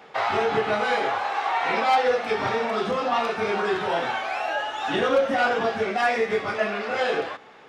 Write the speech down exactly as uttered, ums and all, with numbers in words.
குறிப்பிட்டது இரண்டாயிரத்தி பதிமூணு ஜூன் மாதத்தில் முடிப்போம். இருபத்தி ஆறு பத்து இரண்டாயிரத்தி பன்னெண்டு